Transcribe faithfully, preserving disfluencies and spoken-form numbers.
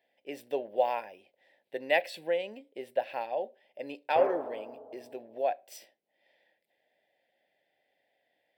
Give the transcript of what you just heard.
is the why. The next ring is the how, and the outer ring is the what.